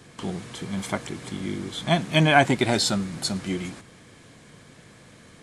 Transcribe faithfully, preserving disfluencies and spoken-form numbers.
to effective to use, and and I think it has some some beauty.